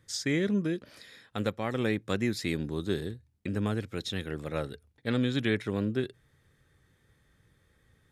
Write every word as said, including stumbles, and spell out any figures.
சேர்ந்து அந்த பாடலை பதிவு செய்யும்போது இந்த மாதிரி பிரச்சனைகள் வராது. ஏன்னா மியூசிக் டைரக்டர் வந்து